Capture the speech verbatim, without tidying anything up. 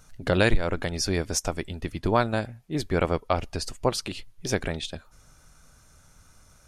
Galeria organizuje wystawy indywidualne i zbiorowe artystów polskich i zagranicznych.